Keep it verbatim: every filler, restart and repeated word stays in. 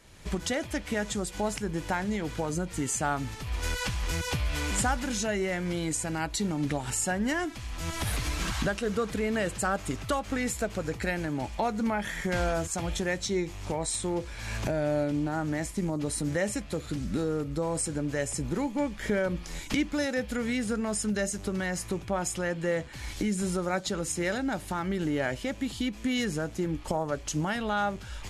Početak, ja ću vas posle detaljnije upoznati sa sadržajem i sa načinom glasanja. Dakle, do trinaest sati top lista, pa da krenemo odmah. E, samo ću reći ko su e, na mestima od osamdesetog do sedamdeset drugog E, i Play Retrovizor na osamdesetom mestu, pa slede Izazov, vraćala se Jelena, Familija, Happy Hippie, zatim Kovač, My Love,